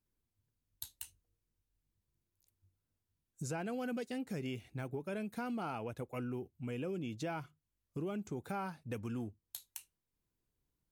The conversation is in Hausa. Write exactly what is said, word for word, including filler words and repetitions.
Zanen wani baƙin kare na ƙoƙarin kama wata ƙwallo mai launi ja, ruwan toka da bulu.